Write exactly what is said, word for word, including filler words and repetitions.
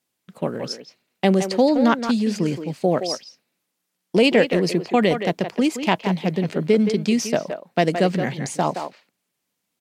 quarters and was told not to use lethal force. Later, it was reported that the police captain had been forbidden to do so by the governor himself.